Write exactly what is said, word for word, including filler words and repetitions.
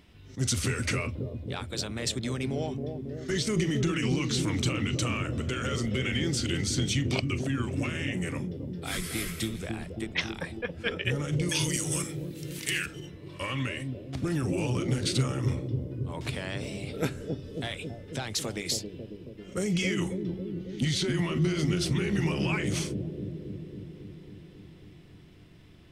It's a fair cut. Yakuza mess with you anymore? They still give me dirty looks from time to time, but there hasn't been an incident since you put the fear of Wang in them. I did do that, didn't I? And I do owe you one. Here, on me. Bring your wallet next time. Okay. Hey, thanks for this. Thank you. You saved my business, maybe my life.